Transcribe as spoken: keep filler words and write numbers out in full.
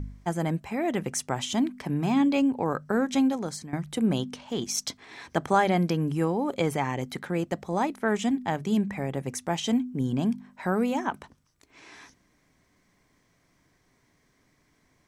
as an imperative expression commanding or urging the listener to make haste. The polite ending 요 is added to create the polite version of the imperative expression, meaning hurry up.